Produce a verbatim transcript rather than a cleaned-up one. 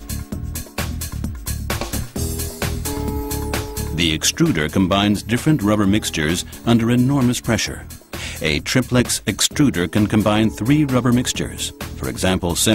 The extruder combines different rubber mixtures under enormous pressure. A triplex extruder can combine three rubber mixtures. For example,